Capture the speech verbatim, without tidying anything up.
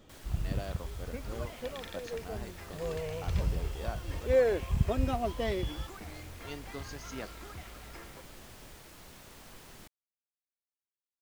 manera de romper el juego, personajes con arcos de habilidad. Entonces sí,